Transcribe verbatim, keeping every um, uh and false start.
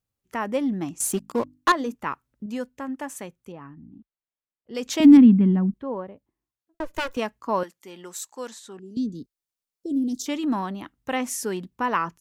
del Messico all'età di ottantasette anni. Le ceneri dell'autore sono state accolte lo scorso lunedì con una cerimonia presso il Palazzo